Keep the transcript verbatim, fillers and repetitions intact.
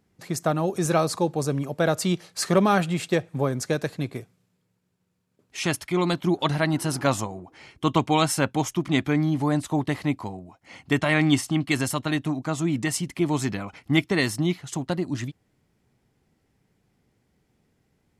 chystanou izraelskou pozemní operací shromáždiště vojenské techniky. Šest kilometrů od hranice s Gazou. Toto pole se postupně plní vojenskou technikou. Detailní snímky ze satelitu ukazují desítky vozidel. Některé z nich jsou tady už